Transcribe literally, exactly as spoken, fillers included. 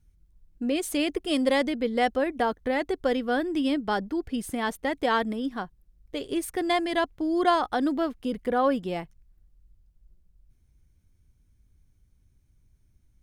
में सेह्त केंदरै दे बिल्लै पर डाक्टरै ते परिवहन दियें बाद्धू फीसें आस्तै त्यार नेईं हा, ते इस कन्नै मेरा पूरा अनुभव किरकिरा होई गेआ ऐ।